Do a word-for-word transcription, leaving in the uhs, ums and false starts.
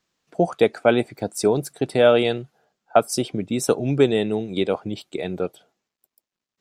Der Anspruch der Qualifikationskriterien hat sich mit dieser Umbenennung jedoch nicht geändert.